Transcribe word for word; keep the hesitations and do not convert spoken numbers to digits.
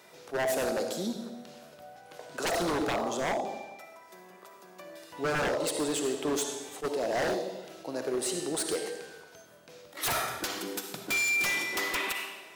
Pour en faire le maquis, gratiner au parmesan, ou alors disposer sur les toasts frottés à l'ail, qu'on appelle aussi bruschetta.